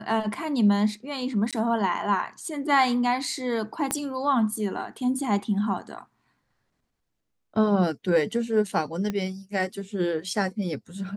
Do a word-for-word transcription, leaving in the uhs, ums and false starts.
呃，看你们是愿意什么时候来啦。现在应该是快进入旺季了，天气还挺好的。呃，对，就是法国那边应该就是夏天也不是很